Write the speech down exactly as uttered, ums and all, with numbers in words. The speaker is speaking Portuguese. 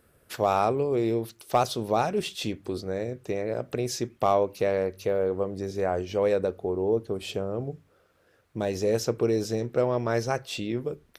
Falo, eu faço vários tipos, né? Tem a principal, que é, que é, vamos dizer, a joia da coroa, que eu chamo. Mas essa, por exemplo, é uma mais ativa.